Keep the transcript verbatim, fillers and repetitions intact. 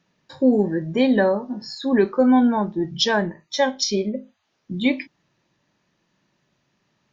trouve dès lors sous le commandement de John Churchill, duc